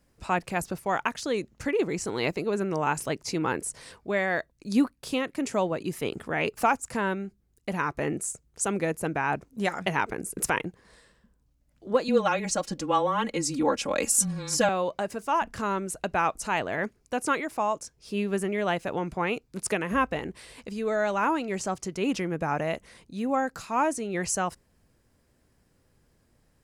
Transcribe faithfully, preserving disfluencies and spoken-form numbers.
podcast before, actually pretty recently, I think it was in the last like two months, where you can't control what you think, right? Thoughts come, it happens. Some good, some bad. Yeah. It happens. It's fine. What you allow yourself to dwell on is your choice. Mm-hmm. So if a thought comes about Tyler, that's not your fault. He was in your life at one point. It's going to happen. If you are allowing yourself to daydream about it, you are causing yourself